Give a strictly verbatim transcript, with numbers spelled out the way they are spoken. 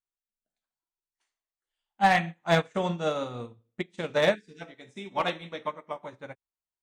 And I have shown the picture there so that you can see what I mean by counterclockwise direction.